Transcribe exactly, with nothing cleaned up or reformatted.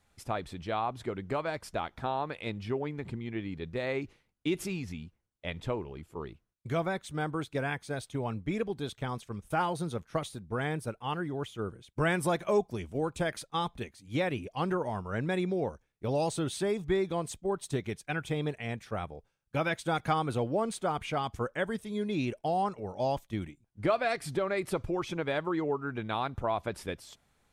these types of jobs. Go to gov x dot com and join the community today. It's easy and totally free. GovX members get access to unbeatable discounts from thousands of trusted brands that honor your service. Brands like Oakley, Vortex Optics, Yeti, Under Armour, and many more. You'll also save big on sports tickets, entertainment, and travel. gov x dot com is a one-stop shop for everything you need on or off duty. GovX donates a portion of every order to nonprofits that